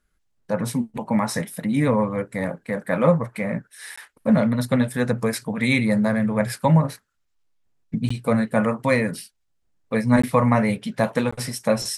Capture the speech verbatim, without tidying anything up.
Tal vez un poco más el frío que, que el calor, porque, bueno, al menos con el frío te puedes cubrir y andar en lugares cómodos. Y con el calor, pues, pues no hay forma de quitártelo si estás